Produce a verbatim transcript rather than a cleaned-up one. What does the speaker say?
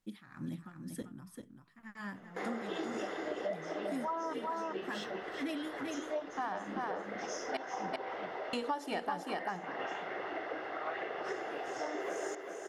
พี่ถามในความรู้สึกเนาะสึกเนาะถ้าเราต้องไปคือความในเรื่องในเรื่องค่ะค่ะมีข้อเสียต่างเสียต่าง